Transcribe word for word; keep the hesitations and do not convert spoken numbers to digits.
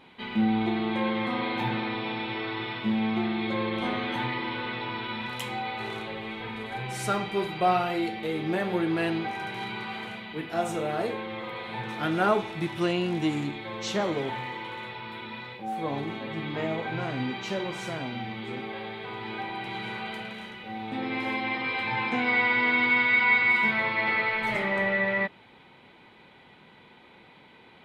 Sampled by a memory man with Azarai. And now be playing the cello from the Mel nine, the cello sound.